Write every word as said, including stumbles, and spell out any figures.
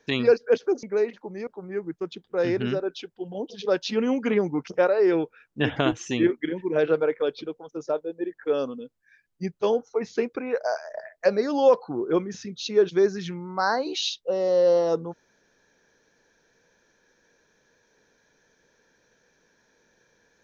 Sim. E as, as pessoas em inglês comigo, comigo, então, tipo, pra uhum. eles era tipo um monte de latino e um gringo, que era eu. Ah, sim. O gringo do resto da América Latina, como você sabe, é americano, né? Então foi sempre... É, é meio louco. Eu me senti, às vezes, mais é, no